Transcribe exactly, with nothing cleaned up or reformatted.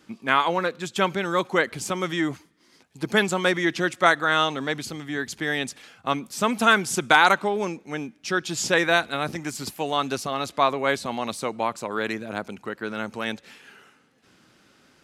Now, I want to just jump in real quick because some of you, it depends on maybe your church background or maybe some of your experience. Um, sometimes sabbatical, when, when churches say that, and I think this is full-on dishonest, by the way, so I'm on a soapbox already. That happened quicker than I planned.